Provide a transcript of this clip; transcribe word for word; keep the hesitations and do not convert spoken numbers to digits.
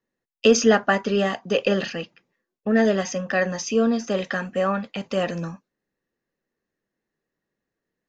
Es la patria de Elric, una de las encarnaciones del Campeón Eterno.